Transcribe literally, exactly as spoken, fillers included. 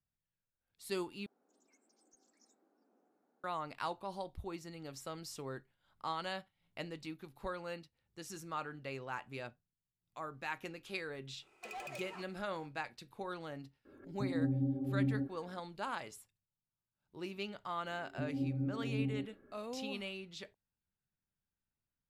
So, even wrong, alcohol poisoning of some sort, Anna and the Duke of Courland, this is modern day Latvia, are back in the carriage, getting him home back to Courland, where Frederick Wilhelm dies, leaving Anna a humiliated oh. teenage